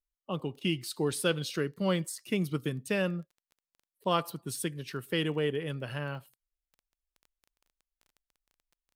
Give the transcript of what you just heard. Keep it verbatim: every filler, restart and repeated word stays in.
Uncle Keeg scores seven straight points. Kings within ten. Fox with the signature fadeaway to end the half.